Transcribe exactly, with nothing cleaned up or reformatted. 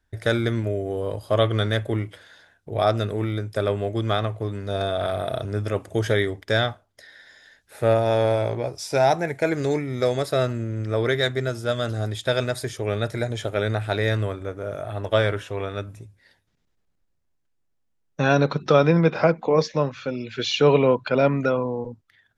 نتكلم وخرجنا ناكل، وقعدنا نقول انت لو موجود معانا كنا نضرب كشري وبتاع. فبس قعدنا نتكلم نقول لو مثلا لو رجع بينا الزمن هنشتغل نفس الشغلانات اللي احنا شغالينها حاليا، ولا ده هنغير الشغلانات دي. يعني كنتوا قاعدين بتحكوا اصلا في ال- في الشغل والكلام ده،